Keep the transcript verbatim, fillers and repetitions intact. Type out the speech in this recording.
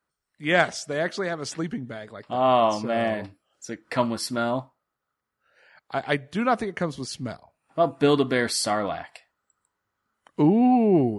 Yes, they actually have a sleeping bag like that. Oh, so, man. Does it come with smell? I, I do not think it comes with smell. How about Build-A-Bear Sarlacc? Ooh,